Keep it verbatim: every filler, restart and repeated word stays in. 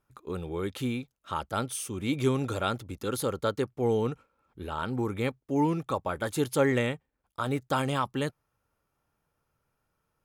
अनवळखी हातांत सुरी घेवन घरांत भितर सरता तें पळोवन ल्हान भुरगें पळून कपाटाचेर चडलें आनी ताणें आपलें तोंड धांपलें.